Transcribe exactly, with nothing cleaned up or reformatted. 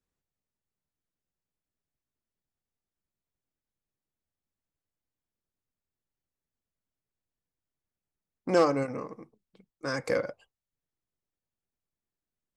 No, no, no, nada que ver.